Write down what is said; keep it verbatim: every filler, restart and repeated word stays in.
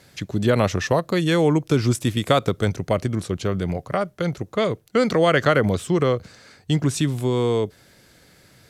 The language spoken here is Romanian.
și cu Diana Șoșoacă e o luptă justificată pentru Partidul Social Democrat, pentru că, într-o oarecare măsură, inclusiv